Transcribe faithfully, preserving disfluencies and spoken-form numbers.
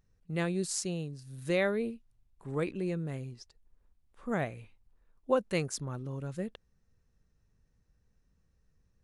Now you seem very greatly amazed. Pray, what thinks my lord of it?